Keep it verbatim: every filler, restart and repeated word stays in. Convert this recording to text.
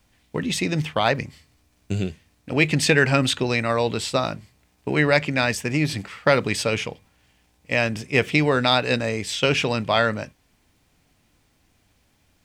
where do you see them thriving? Mm-hmm. Now, we considered homeschooling our oldest son, but we recognized that he was incredibly social. And if he were not in a social environment,